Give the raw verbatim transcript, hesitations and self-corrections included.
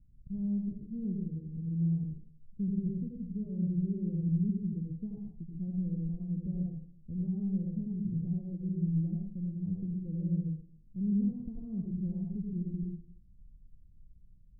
called Courage in the Night. She was a sick girl in delirium and loosened the straps which held her upon her bed, and while her attendant was out of the room and rushed from the house into the lane, and was not found until after she had reached